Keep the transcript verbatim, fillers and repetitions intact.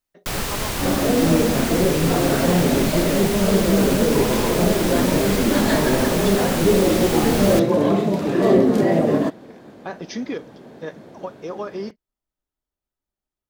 Çünkü e, o, e, o eğitim